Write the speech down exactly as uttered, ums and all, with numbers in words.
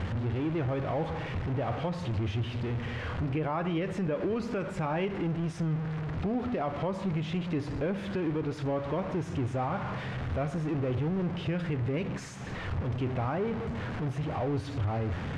die Rede heute auch in der Apostelgeschichte. Und gerade jetzt in der Osterzeit, in diesem Buch der Apostelgeschichte, ist öfter über das Wort Gottes gesagt, dass es in der jungen Kirche wächst und gedeiht und sich ausbreitet.